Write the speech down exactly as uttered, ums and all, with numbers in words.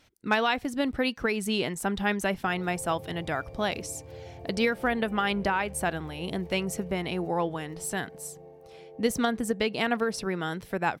My life has been pretty crazy, and sometimes I find myself in a dark place. A dear friend of mine died suddenly, and things have been a whirlwind since. This month is a big anniversary month for that